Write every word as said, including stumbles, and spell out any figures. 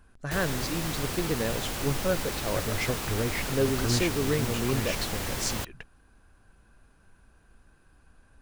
The hands, even to the fingernails, were perfect, however, a short duration, and there was a silver ring on the index finger.